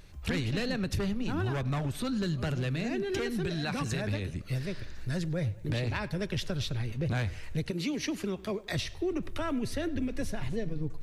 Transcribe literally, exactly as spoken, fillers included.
ايه لا لا متفاهمين. هو ما وصل للبرلمان لا لا كان بالاحزاب هذه هذاك نجم نمشي معاك هذاك الشطر الشرعيه. لكن نجيو نشوف نلقاو اشكون بقى مساند من تسع احزاب هذوك.